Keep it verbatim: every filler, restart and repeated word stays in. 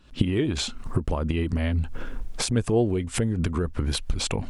"He is," replied the ape-man. Smith Oldwig fingered the grip of his pistol.